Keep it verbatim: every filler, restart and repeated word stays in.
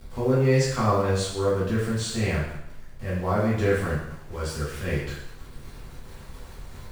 Poligny's colonists were of a different stamp, and widely different was their fate.